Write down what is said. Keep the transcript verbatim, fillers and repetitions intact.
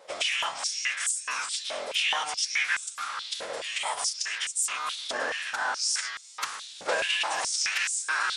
Can't